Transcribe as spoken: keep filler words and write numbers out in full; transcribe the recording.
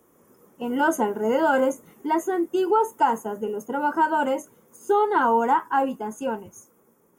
En los alrededores, las antiguas casas de los trabajadores son ahora habitaciones.